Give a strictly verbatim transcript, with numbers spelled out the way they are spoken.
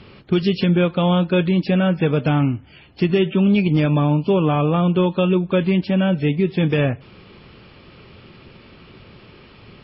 土鸡前表高安个定前那这不当，只在中一个年忙做拉浪多个路个定前那这个准备。